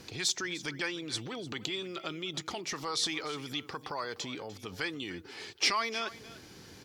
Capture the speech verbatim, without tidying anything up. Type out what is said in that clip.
History, the Games will begin amid controversy over the propriety of the venue. China